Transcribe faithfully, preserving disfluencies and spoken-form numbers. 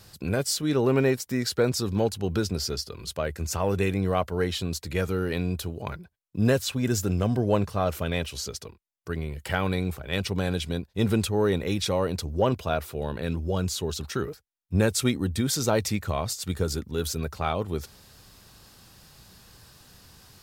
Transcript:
NetSuite eliminates the expense of multiple business systems by consolidating your operations together into one. NetSuite is the number one cloud financial system, bringing accounting, financial management, inventory, and H R into one platform and one source of truth. NetSuite reduces I T costs because it lives in the cloud with